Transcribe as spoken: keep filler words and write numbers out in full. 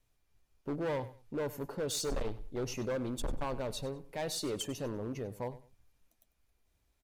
不过，诺福克市内有许多民众报告称，该市也出现了龙卷风。